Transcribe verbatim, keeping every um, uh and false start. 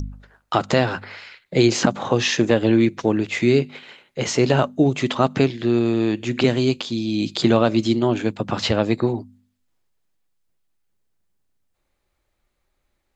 à terre et il s'approche vers lui pour le tuer. Et c'est là où tu te rappelles de, du guerrier qui, qui leur avait dit non, je vais pas partir avec vous.